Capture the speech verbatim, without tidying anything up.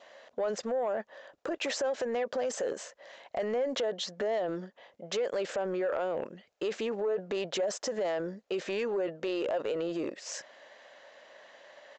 Once more, put yourself in their places, and then judge them gently from your own, if you would be just to them, if you would be of any use.